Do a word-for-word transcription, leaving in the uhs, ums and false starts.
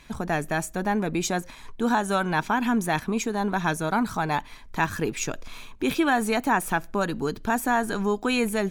خود از دست دادن و بیش از دو هزار نفر هم زخمی شدن و هزاران خانه تخریب شد. بیخی وضعیت اسفباری بود. پس از وقوع